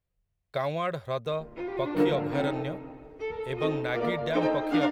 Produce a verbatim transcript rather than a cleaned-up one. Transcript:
କାଓ୍ୱାଁଡ ହ୍ରଦ ପକ୍ଷୀ ଅଭୟାରଣ୍ୟ ଏବଂ ନାଗୀ ଡ୍ୟାମ୍ ପକ୍ଷୀ